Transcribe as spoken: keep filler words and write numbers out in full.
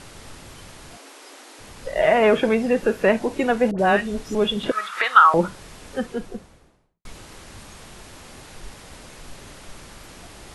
É, eu chamei de necessaire porque na verdade a gente chama de penal.